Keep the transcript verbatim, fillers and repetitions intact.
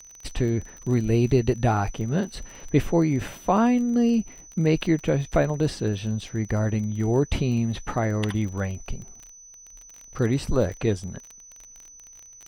to related documents before you finally make your final decisions regarding your team's priority ranking. Pretty slick, isn't it?